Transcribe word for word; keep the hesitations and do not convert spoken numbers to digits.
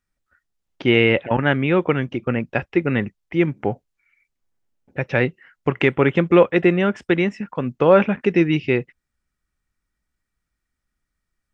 que a un amigo con el que conectaste con el tiempo, ¿cachai? Porque, por ejemplo, he tenido experiencias con todas las que te dije,